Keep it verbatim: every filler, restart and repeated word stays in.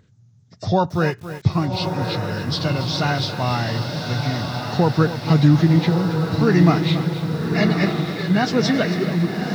corporate punch each other instead of satisfy the game. Corporate Hadouken each other? Pretty much. And, and, and that's what it seems like.